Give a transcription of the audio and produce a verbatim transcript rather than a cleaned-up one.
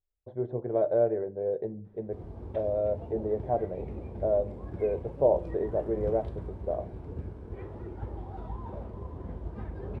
as we were talking about earlier in the in in the uh, in the academy, um, the the fox that is like really Erasmus and stuff.